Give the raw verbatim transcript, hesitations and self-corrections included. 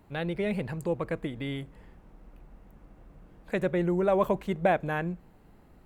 นานี้ก็ยังเห็นทำตัวปกติดีใครจะไปรู้แล้วว่าเขาคิดแบบนั้น